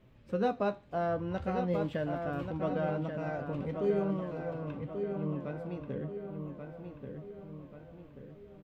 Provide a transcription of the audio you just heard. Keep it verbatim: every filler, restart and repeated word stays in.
So dapat um, naka-ano yun siya, naka, uh, kumbaga, naka, kung ito yung, uh, ito yung transmitter, yung transmitter,